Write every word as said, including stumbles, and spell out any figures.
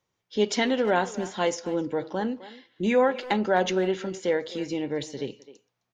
He attended Erasmus High School in Brooklyn, New York and graduated from Syracuse University.